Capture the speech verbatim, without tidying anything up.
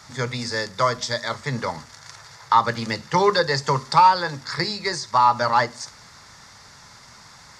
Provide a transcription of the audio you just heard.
für diese deutsche Erfindung. Aber die Methode des totalen Krieges war bereits